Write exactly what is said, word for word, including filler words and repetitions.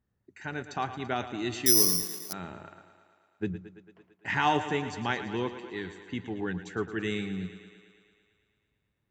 kind of talking about the issue of uh, the how things might look if people were interpreting